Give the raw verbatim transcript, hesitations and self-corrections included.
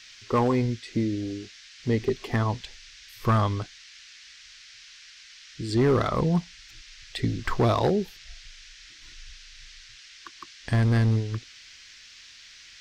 going to make it count from zero to twelve, and then